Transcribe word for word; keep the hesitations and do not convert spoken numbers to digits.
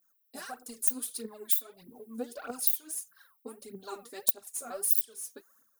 Er hat die Zustimmung schon im Umweltausschuss und im Landwirtschaftsausschuss bekommen.